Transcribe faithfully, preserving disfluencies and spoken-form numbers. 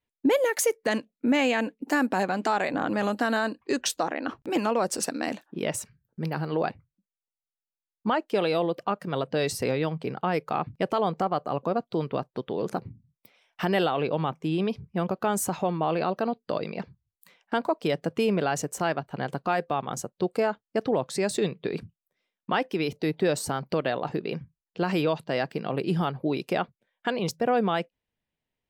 Mennäänkö sitten meidän tämän päivän tarinaan? Meillä on tänään yksi tarina. Minna, luetko sen meille? Jes, minähän luen. Maikki oli ollut Acmella töissä jo jonkin aikaa ja talon tavat alkoivat tuntua tutuilta. Hänellä oli oma tiimi, jonka kanssa homma oli alkanut toimia. Hän koki, että tiimiläiset saivat häneltä kaipaamansa tukea ja tuloksia syntyi. Maikki viihtyi työssään todella hyvin. Lähijohtajakin oli ihan huikea. Hän inspiroi Maikki